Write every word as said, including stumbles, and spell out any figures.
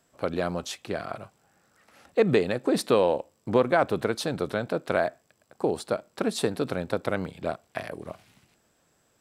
parliamoci chiaro. Ebbene, questo Borgato trecentotrentatré costa trecentotrentatremila euro.